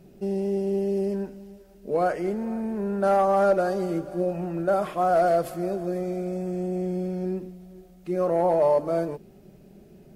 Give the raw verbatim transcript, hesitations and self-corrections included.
وَإِنَّ عَلَيْكُمْ لَحَافِظِينَ كِرَامًا